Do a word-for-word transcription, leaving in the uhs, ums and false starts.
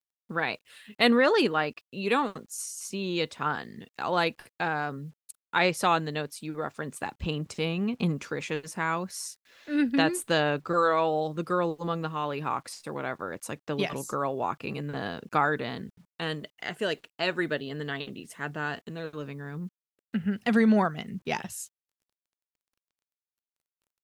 Right. And really, like, you don't see a ton. Like, um, I saw in the notes you referenced that painting in Trisha's house. Mm-hmm. That's the girl, the girl among the hollyhocks or whatever. It's like the yes. little girl walking in the garden. And I feel like everybody in the nineties had that in their living room. Mm-hmm. Every Mormon, yes.